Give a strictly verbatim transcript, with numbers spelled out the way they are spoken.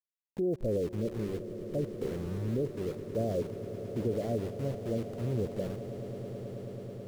Schoolfellows met me with spiteful and merciless gibes because I was not right in with them.